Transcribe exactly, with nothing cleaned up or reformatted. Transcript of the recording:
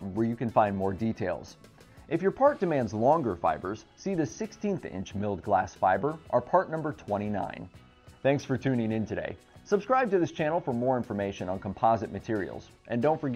where you can find more details. If your part demands longer fibers, see the sixteenth inch milled glass fiber, or part number twenty-nine. Thanks for tuning in today. Subscribe to this channel for more information on composite materials, and don't forget